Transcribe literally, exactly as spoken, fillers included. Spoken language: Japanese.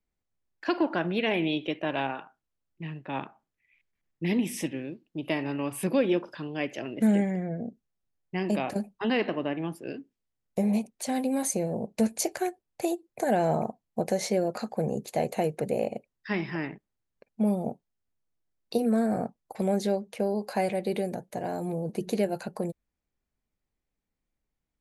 過去か未来に行けたら、なんか、何するみたいなのをすごいよく考えちゃうんでうすけど、ん。なんかえっと、考えたことあります？えめっちゃありますよ。どっちかって言ったら、私は過去に行きたいタイプで、はいはい。もう今、この状況を変えられるんだったら、もうできれば過去に